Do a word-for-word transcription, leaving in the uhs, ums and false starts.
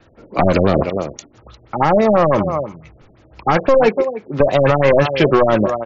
I don't know. I don't know. I um, I feel like the N I S should run